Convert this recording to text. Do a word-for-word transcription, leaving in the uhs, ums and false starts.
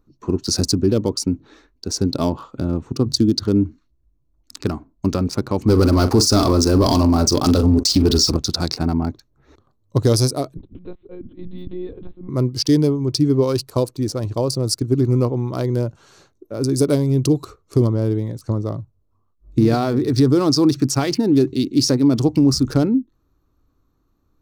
Produkt, das heißt so Bilderboxen. Das sind auch äh, Fotoabzüge drin. Genau. Und dann verkaufen wir bei der MyPoster aber selber auch nochmal so andere Motive. Das ist aber ein total kleiner Markt. Okay, das heißt, die, die, die, man bestehende Motive bei euch kauft, die ist eigentlich raus, sondern es geht wirklich nur noch um eigene, also ihr seid eigentlich eine Druckfirma mehr oder weniger, jetzt kann man sagen. Ja, wir würden uns so nicht bezeichnen. Wir, ich sage immer, drucken musst du können.